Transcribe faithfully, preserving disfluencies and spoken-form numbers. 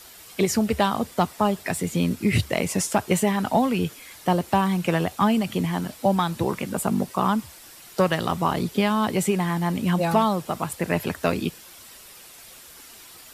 Eli sun pitää ottaa paikkasi siinä yhteisössä, ja sehän oli tälle päähenkilölle ainakin hän oman tulkintansa mukaan todella vaikeaa, ja siinähän hän ihan Joo. valtavasti reflektoi